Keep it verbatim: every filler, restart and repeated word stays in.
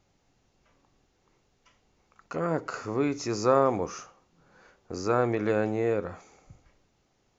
как выйти замуж за миллионера